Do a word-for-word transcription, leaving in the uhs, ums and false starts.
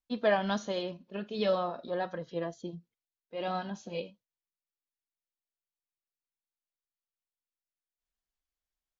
Sí, pero no sé, creo que yo, yo la prefiero así. Pero no sé.